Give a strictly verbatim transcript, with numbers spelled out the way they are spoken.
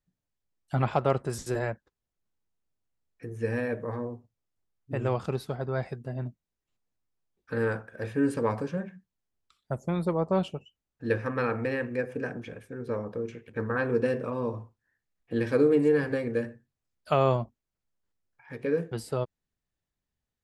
انا حضرت الذهاب. الذهاب اه. اللي هو مم. خلص واحد واحد ده هنا. أنا ألفين وسبعتاشر. ألفين وسبعتاشر. اللي محمد عبد المنعم جاب فيه، لأ مش ألفين وسبعتاشر، كان معاه الوداد اه، اللي خدوه مننا هناك ده. اه صح كده؟ بالظبط.